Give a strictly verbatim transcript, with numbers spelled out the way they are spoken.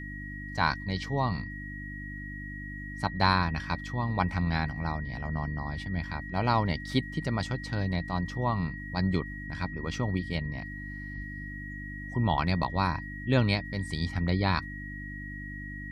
จากในช่วงสัปดาห์นะครับช่วงวันทำงานของเราเนี่ยเรานอนน้อยใช่ไหมครับแล้วเราเนี่ยคิดที่จะมาชดเชยในตอนช่วงวันหยุดนะครับหรือว่าช่วงวีคเอนด์เนี่ยคุณหมอเนี่ยบอกว่าเรื่องนี้เป็นสิ่งที่ทำได้ยาก